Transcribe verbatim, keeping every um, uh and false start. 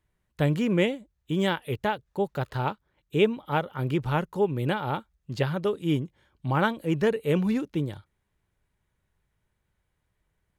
ᱛᱟᱺᱜᱤᱭ ᱢᱮ, ᱤᱧᱟᱹᱜ ᱮᱴᱟᱜ ᱠᱚ ᱠᱟᱛᱷᱟ ᱮᱢ ᱟᱨ ᱟᱺᱜᱤᱵᱷᱟᱨ ᱠᱚ ᱢᱮᱱᱟᱜᱼᱟ ᱡᱟᱦᱟᱸ ᱫᱚ ᱤᱧ ᱢᱟᱲᱟᱝ ᱟᱹᱭᱫᱟᱹᱨ ᱮᱢ ᱦᱩᱭᱩᱜ ᱛᱤᱧᱟᱹ ᱾